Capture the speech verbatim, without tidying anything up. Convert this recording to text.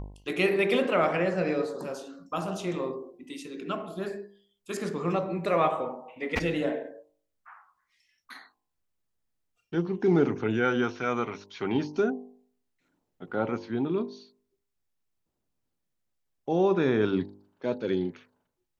¿De qué, ¿De qué le trabajarías a Dios? O sea, si vas al cielo y te dice de que no, pues tienes, tienes que escoger una, un trabajo. ¿De qué sería? Yo creo que me refería ya sea de recepcionista, acá recibiéndolos, o del catering.